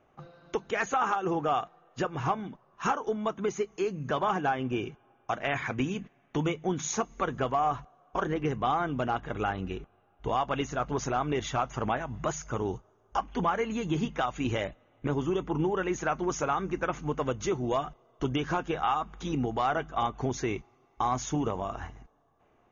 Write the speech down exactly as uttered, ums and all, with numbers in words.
तो कैसा हाल होगा जब हम हर उम्मत में से एक गवाह लाएंगे और ए हबीब तुम्हें उन सब पर गवाह और निगहबान बनाकर लाएंगे। तो आप अलैहिस्सलातु वस्सलाम ने इरशाद फरमाया, बस करो, अब तुम्हारे लिए यही काफी है। मैं हुजूर पुरनूर अलैहिस्सलातु वस्सलाम की तरफ मुतवज्जे हुआ तो देखा कि आपकी मुबारक आंखों से आंसू रवा है।